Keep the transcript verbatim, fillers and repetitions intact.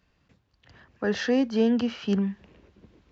большие деньги фильм